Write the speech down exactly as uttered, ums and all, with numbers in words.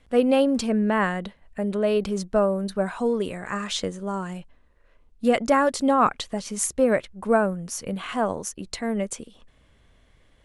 They named him mad, and laid his bones where holier ashes lie. Yet doubt not that his spirit groans in hell's eternity.